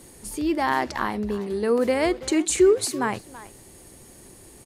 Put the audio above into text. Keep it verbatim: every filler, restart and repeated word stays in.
See that I'm being loaded to choose my